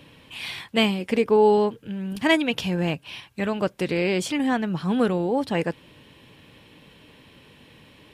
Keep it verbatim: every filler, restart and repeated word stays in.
네, 그리고 음, 하나님의 계획 이런 것들을 신뢰하는 마음으로 저희가